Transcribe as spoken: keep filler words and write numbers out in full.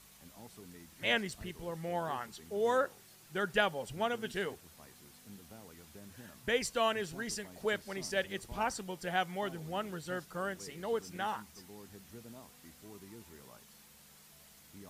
And these people are morons. Or they're devils. One of the two. Based on his recent quip when he said, it's possible to have more than one reserve currency. No, it's not.